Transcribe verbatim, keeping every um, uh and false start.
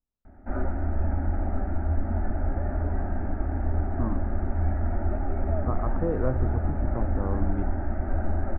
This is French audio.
Enfin, après, là, c'est surtout que tu parles d'un